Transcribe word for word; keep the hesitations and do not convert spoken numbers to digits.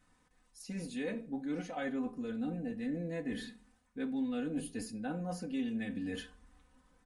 Sizce bu görüş ayrılıklarının nedeni nedir ve bunların üstesinden nasıl gelinebilir?